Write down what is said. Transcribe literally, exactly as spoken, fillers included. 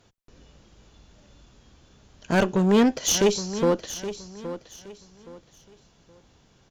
аргумент шестьсот